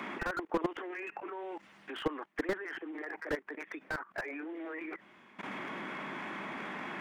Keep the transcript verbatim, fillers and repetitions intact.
con otro vehículo, que son los tres de similares características, hay uno de ellos